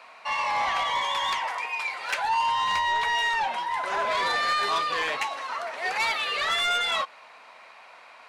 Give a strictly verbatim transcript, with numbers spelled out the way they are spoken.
โอเค